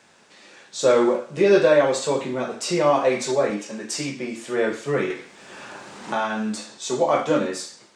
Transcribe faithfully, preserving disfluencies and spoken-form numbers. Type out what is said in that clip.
So the other day I was talking about the T R eight oh eight and the T B three oh three, and so what I've done is